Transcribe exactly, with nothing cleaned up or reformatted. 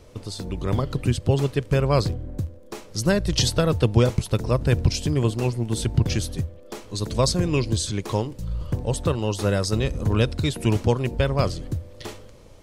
се дограма, като използвате первази. Знаете, че старата боя по стъклата е почти невъзможно да се почисти. Затова са ви нужни силикон, остър нож за рязане, рулетка и стиропорни первази.